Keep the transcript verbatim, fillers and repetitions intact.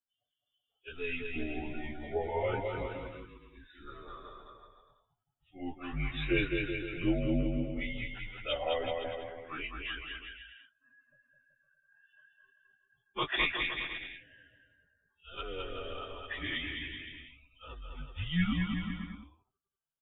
Enable equalizer is uh, for preset low, mid, and high range. Okay. Uh, okay. And the view